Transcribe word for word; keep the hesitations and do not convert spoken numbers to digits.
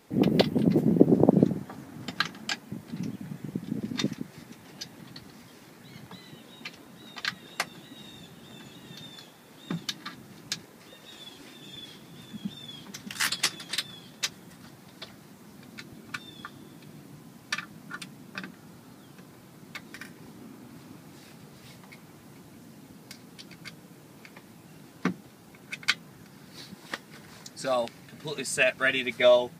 So, completely set, ready to go.